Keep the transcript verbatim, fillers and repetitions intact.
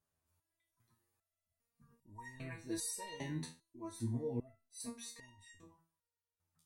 where the sand was more substantial.